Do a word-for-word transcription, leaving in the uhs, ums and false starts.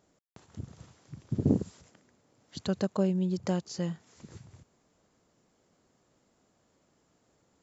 что такое медитация